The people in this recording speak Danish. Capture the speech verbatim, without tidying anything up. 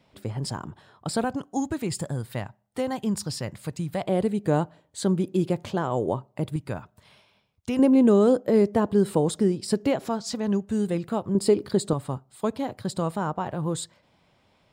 ved hans arm. Og så er der den ubevidste adfærd. Den er interessant, fordi hvad er det, vi gør, som vi ikke er klar over, at vi gør? Det er nemlig noget, der er blevet forsket i, så derfor så vil jeg nu byde velkommen til Christoffer Frøkjær. Christoffer arbejder hos